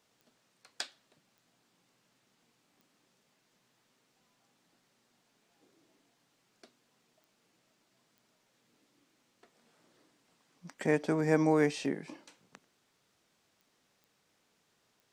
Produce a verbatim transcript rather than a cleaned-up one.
Okay, until we have more issues.